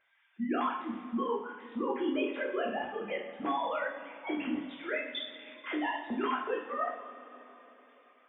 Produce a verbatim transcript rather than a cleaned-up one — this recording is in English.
Not to smoke. Smoking makes our blood vessels get smaller and constrict, and that's not good for us.